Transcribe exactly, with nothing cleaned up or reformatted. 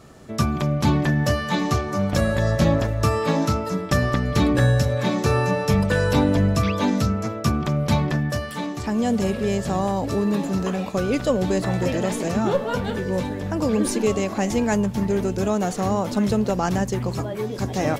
작년 대비해서 오는 분들은 거의 일 점 오 배 정도 늘었어요. 그리고 한국 음식에 대해 관심 갖는 분들도 늘어나서 점점 더 많아질 것 같, 같아요.